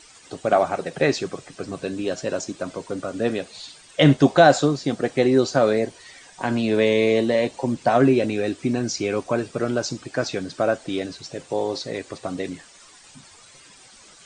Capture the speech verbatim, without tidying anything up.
esto fuera a bajar de precio, porque pues no tendría a ser así tampoco en pandemia. En tu caso, siempre he querido saber a nivel eh, contable y a nivel financiero, ¿cuáles fueron las implicaciones para ti en esos tiempos eh, post pandemia?